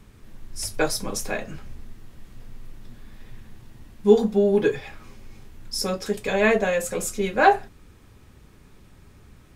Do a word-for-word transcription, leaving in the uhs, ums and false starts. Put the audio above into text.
Spørsmålstegn. Hvor bor du? Så trykker jeg der jeg skal skrive.